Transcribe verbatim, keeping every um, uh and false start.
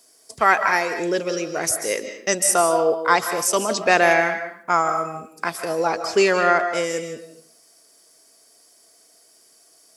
part, I literally rested. And so I feel so much better. Um, I feel a lot clearer in